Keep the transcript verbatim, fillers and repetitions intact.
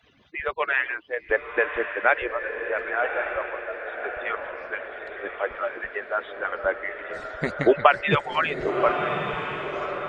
con el del, del centenario, ¿no? De Villarreal, ya iba por la selección del, del español de leyendas, la verdad que un partido muy bonito, un partido.